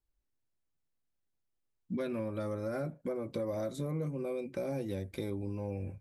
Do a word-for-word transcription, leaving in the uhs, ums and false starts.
Bueno, la verdad, bueno, trabajar solo es una ventaja ya que uno